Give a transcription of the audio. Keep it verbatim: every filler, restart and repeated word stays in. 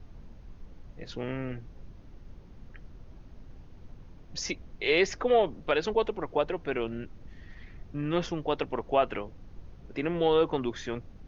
Es un... Sí, es como... Parece un cuatro por cuatro, pero n- no es un cuatro por cuatro. Tiene un modo de conducción